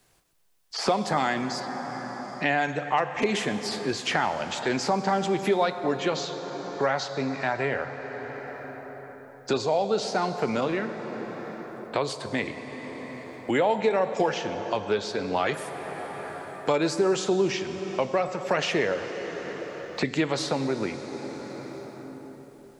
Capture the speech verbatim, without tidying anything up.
Sometimes, and our patience is challenged, and sometimes we feel like we're just grasping at air. Does all this sound familiar? It does to me. We all get our portion of this in life, but is there a solution, a breath of fresh air, to give us some relief?